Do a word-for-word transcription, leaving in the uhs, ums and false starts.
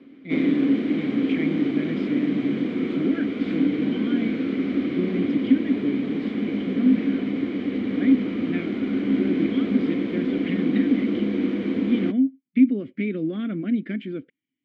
And you know, Chinese medicine, it's worked. So why go into chemicals if you don't have to, right? Now, for the opposite, if there's a pandemic, you know, people have paid a lot of money, countries have